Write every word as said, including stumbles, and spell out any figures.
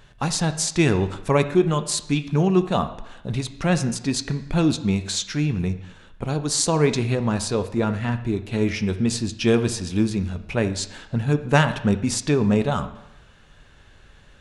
I sat still, for I could not speak nor look up, and his presence discomposed me extremely. But I was sorry to hear myself the unhappy occasion of Missus Jervis's losing her place, and hope that may be still made up.